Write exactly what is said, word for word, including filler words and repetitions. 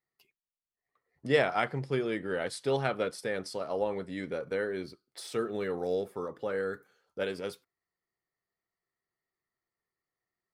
Yeah, I completely agree. I still have that stance, like, along with you, that there is certainly a role for a player that is as